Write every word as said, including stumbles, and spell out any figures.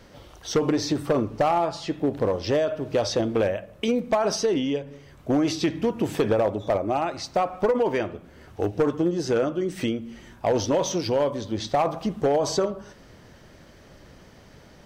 sobre esse fantástico projeto que a Assembleia, em parceria com o Instituto Federal do Paraná, está promovendo, oportunizando, enfim, aos nossos jovens do Estado que possam